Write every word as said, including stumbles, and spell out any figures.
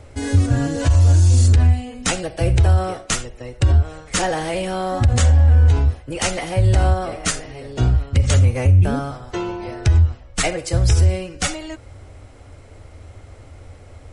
Anh là tay to, khá là hay ho, nhưng anh lại hay lo, để phần này gáy to. Em là trong sinh